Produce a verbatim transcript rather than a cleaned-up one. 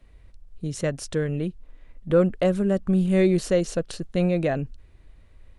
he said sternly. "Don't ever let me hear you say such a thing again."